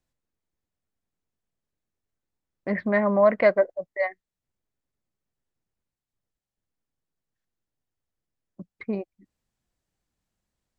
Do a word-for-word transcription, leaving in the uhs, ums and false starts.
इसमें हम और क्या कर सकते हैं? ठीक।